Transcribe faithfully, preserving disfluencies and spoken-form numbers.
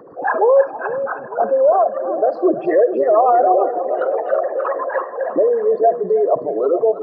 What? I think, well, that's legit. You know, I don't. Maybe you just have to be a political